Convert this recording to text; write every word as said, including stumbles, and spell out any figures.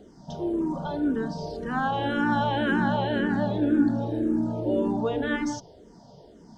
to understand. For when I